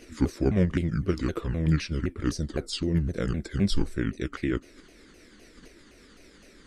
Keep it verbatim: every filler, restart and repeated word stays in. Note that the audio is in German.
Die Verformung gegenüber der kanonischen Repräsentation mit einem Tensorfeld erklärt.